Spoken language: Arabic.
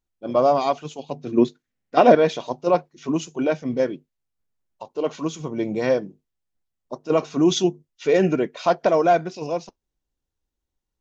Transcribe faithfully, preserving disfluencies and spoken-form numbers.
لما بقى معاه فلوس وحط فلوس. تعالى يا باشا، حط لك فلوسه كلها في مبابي، حط لك فلوسه في بلينجهام، حط لك فلوسه في اندريك حتى لو لاعب لسه صغير.